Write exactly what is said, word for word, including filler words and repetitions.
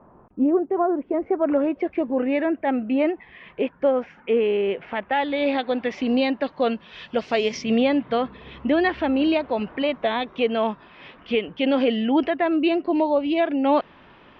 Y es un tema de urgencia por los hechos que ocurrieron también, estos eh, fatales acontecimientos con los fallecimientos de una familia completa que nos, que, que nos enluta también como gobierno.